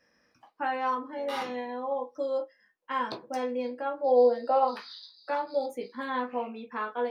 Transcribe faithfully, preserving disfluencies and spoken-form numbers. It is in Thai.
พยายามให้แล้วคืออ่ะแวนเรียนเก้าโมงแวนก็เก้าโมงสิบห้าพอมีพักอะไร